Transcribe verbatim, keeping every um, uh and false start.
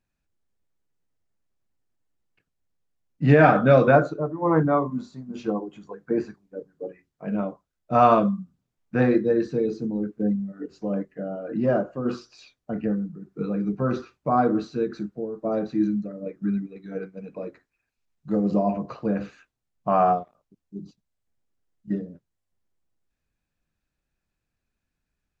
Yeah, no, that's everyone I know who's seen the show, which is like basically everybody I know. Um, they they say a similar thing where it's like, uh, yeah, first I can't remember, but like the first five or six or four or five seasons are like really really good, and then it like goes off a cliff. Uh, it's, yeah,